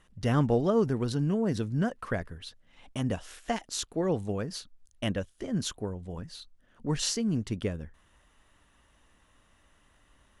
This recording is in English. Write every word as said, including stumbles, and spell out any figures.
Down below there was a noise of nutcrackers, and a fat squirrel voice and a thin squirrel voice were singing together.